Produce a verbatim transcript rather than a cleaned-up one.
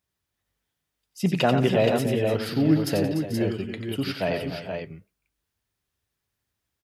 Sie begann bereits in ihrer Schulzeit Lyrik zu schreiben.